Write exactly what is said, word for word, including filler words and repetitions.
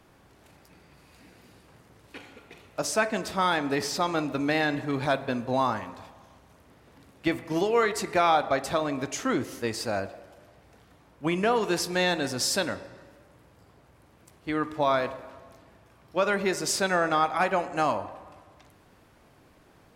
A second time they summoned the man who had been blind. "Give glory to God by telling the truth," they said. "We know this man is a sinner." He replied, "Whether he is a sinner or not, I don't know.